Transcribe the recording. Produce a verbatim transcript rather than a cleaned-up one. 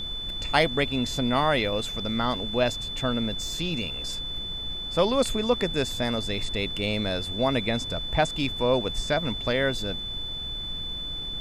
tie-breaking scenarios for the Mountain West tournament seedings. So, Lewis, we look at this San Jose State game as one against a pesky foe with seven players that